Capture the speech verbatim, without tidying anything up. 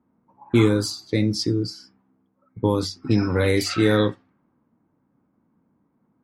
Here census was in racial